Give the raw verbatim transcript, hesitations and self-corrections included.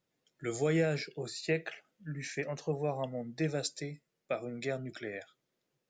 Le voyage au siècle lui fait entrevoir un monde dévasté par une guerre nucléaire.